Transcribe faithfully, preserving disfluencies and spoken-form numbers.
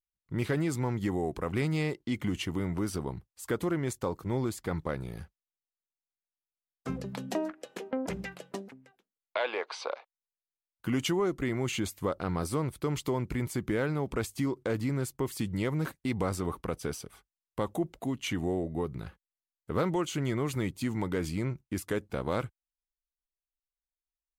механизмом его управления и ключевым вызовом, с которыми столкнулась компания. Alexa. Ключевое преимущество Amazon в том, что он принципиально упростил один из повседневных и базовых процессов — покупку чего угодно. Вам больше не нужно идти в магазин, искать товар,